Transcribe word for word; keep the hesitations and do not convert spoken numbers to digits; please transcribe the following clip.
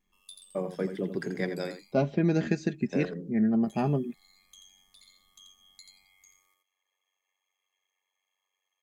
اه فايت كلاب كان جامد أوي. بتاع الفيلم ده خسر كتير آه، يعني لما اتعمل.